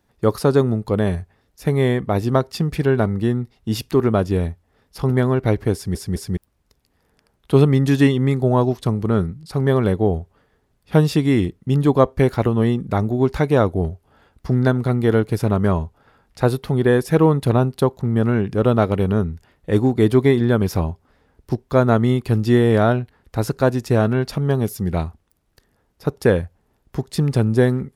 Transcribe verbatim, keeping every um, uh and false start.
역사적 문건에 생애의 마지막 친필을 남긴 이십 도를 맞이해 성명을 발표했습니다. 조선민주주의 인민공화국 정부는 성명을 내고 현식이 민족 앞에 가로놓인 난국을 타개하고 북남 관계를 개선하며 자주통일의 새로운 전환적 국면을 열어나가려는 애국애족의 일념에서 북과 남이 견지해야 할 다섯 가지 제안을 천명했습니다. 첫째, 북침 전쟁